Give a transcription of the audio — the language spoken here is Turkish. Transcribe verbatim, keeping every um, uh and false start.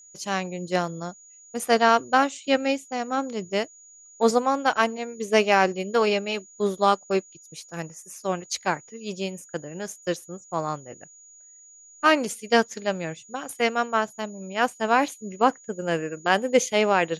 geçen gün Can'la. Mesela ben şu yemeği sevmem dedi. O zaman da annem bize geldiğinde o yemeği buzluğa koyup gitmişti. Hani siz sonra çıkartır yiyeceğiniz kadarını ısıtırsınız falan dedi. Hangisiydi hatırlamıyorum şimdi. Ben sevmem ben sevmem ya seversin bir bak tadına dedim. Bende de şey vardır